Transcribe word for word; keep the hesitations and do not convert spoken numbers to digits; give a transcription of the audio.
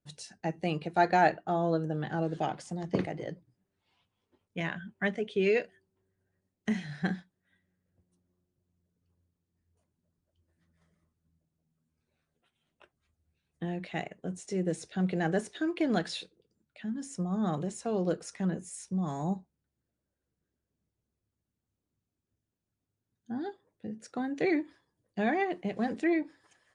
I think, if I got all of them out of the box, and I think I did. Yeah, aren't they cute? Okay, let's do this pumpkin. Now, this pumpkin looks kind of small. This hole looks kind of small. Huh? But it's going through. All right, it went through.